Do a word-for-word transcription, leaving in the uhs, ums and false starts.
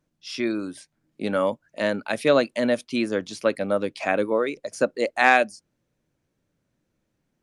shoes, you know, and I feel like N F Ts are just like another category, except it adds